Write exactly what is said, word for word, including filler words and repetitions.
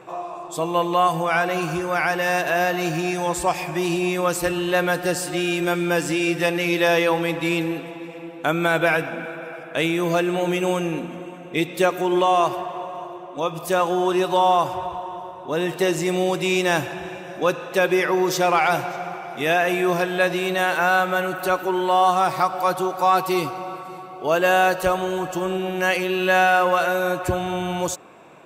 صلى الله عليه وعلى آله وصحبه وسلم تسليما مزيدا إلى يوم الدين. أما بعد، أيها المؤمنون، اتقوا الله وابتغوا رضاه والتزموا دينه واتبعوا شرعه. يا أيها الذين آمنوا اتقوا الله حق تقاته ولا تموتن إلا وأنتم مسلمون.